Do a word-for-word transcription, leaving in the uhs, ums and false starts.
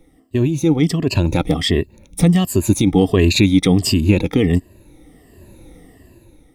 有一些维州的厂家表示，参加此次进博会是一种企业的个人